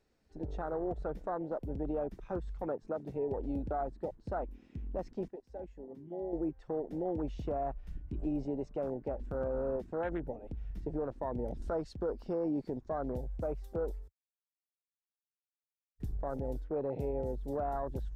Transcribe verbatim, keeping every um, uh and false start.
to the channel. Also thumbs up the video, post comments, love to hear what you guys got to say. Let's keep it social. The more we talk, the more we share, the easier this game will get for, uh, for everybody. So if you want to find me on Facebook here, you can find me on Facebook. Find me on Twitter here as well. Just